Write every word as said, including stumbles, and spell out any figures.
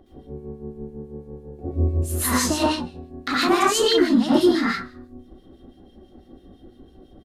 そして新しい国エリア。